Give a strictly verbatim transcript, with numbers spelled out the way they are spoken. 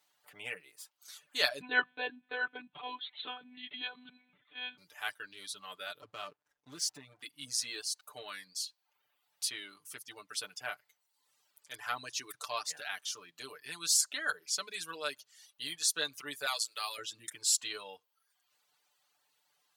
communities. Yeah, and there have been there have been posts on Medium and, and Hacker News and all that about listing the easiest coins to fifty-one percent attack and how much it would cost yeah. to actually do it. And it was scary. Some of these were like, you need to spend three thousand dollars and you can steal